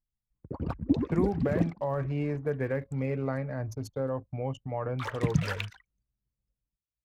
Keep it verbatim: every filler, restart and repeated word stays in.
Through Ben, or he is the direct male line ancestor of most modern thoroughbreds.